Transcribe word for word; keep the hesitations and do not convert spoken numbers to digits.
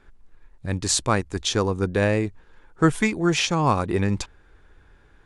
and despite the chill of the day, her feet were shod in